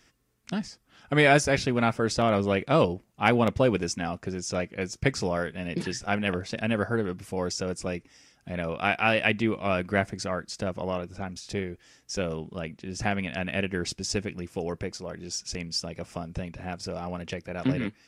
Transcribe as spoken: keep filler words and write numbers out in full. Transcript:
Nice. I mean, that's actually when I first saw it, I was like, "Oh, I want to play with this now," because it's like it's pixel art, and it just I've never I never heard of it before, so it's like. I know I, I, I do uh, graphics art stuff a lot of the times too. So like just having an editor specifically for pixel art just seems like a fun thing to have. So I want to check that out mm-hmm. later.